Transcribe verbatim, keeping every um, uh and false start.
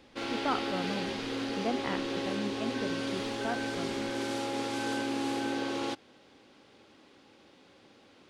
He thought for a moment, and then asked if I knew anybody who could vouch for me.